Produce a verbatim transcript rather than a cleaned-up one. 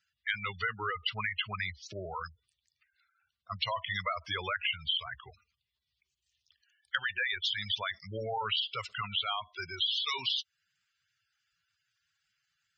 in November of twenty twenty-four. I'm talking about the election cycle. Every day it seems like more stuff comes out that is so